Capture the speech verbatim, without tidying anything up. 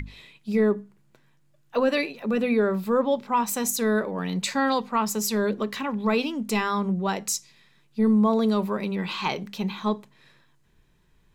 You're Whether whether you're a verbal processor or an internal processor, like kind of writing down what you're mulling over in your head can help